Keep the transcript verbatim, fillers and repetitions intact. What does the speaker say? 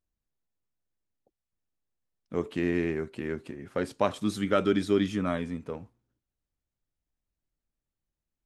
Ok, ok, ok. Faz parte dos Vingadores originais, então.